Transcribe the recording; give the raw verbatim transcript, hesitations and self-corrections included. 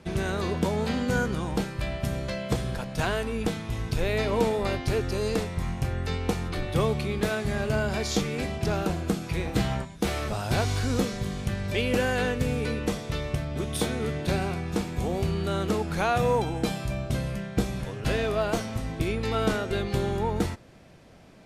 女の肩に手を当てて動きながら走ったっけ。バックミラーに映った女の顔、俺は今でも